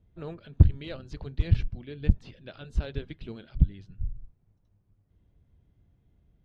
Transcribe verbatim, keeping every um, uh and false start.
Die Spannung an Primär- und Sekundärspule lässt sich an der Anzahl der Wicklungen ablesen.